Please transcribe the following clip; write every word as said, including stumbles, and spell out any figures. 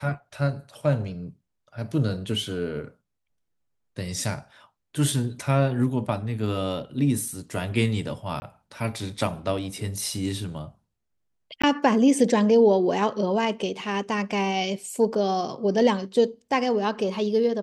他他换名还不能就是等一下，就是他如果把那个丽丝转给你的话，他只涨到一千七是吗？他把历史转给我，我要额外给他大概付个我的两，就大概我要给他一个月的。